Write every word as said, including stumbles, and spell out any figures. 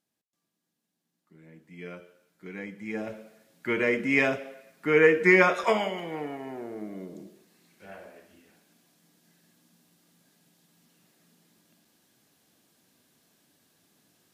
Good idea, good idea, good idea, good idea. Oh! Bad idea.